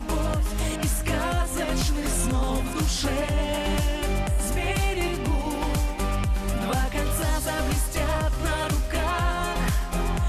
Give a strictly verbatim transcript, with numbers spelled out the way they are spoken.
и сказочных снов в душе. Сберегу, два кольца заблестят на руках.